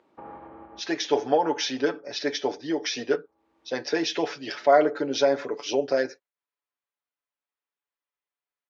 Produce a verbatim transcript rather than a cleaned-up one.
Stikstofmonoxide en stikstofdioxide zijn twee stoffen die gevaarlijk kunnen zijn voor de gezondheid.